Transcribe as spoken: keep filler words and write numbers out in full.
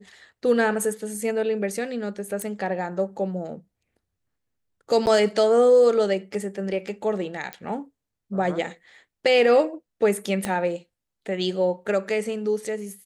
Tú nada más estás haciendo la inversión y no te estás encargando como, como de todo lo de que se tendría que coordinar, ¿no? Ajá. Vaya. Pero, pues quién sabe. Te digo, creo que esa industria sí